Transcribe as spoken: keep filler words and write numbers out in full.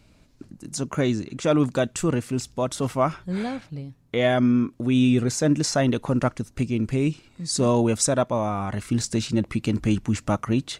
It's so crazy. Actually, we've got two refill spots so far. Lovely. Um, we recently signed a contract with Pick n Pay. Mm-hmm. So we have set up our refill station at Pick n Pay Bushbuck Ridge.